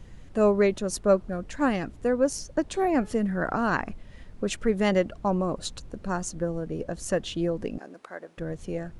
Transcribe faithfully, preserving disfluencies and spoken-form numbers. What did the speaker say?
Though Rachel spoke no triumph, there was a triumph in her eye, which prevented almost the possibility of such yielding on the part of Dorothea.